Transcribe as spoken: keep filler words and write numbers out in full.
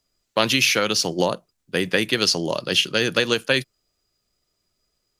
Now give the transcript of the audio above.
Bungie showed us a lot. They they give us a lot. They sh they they live they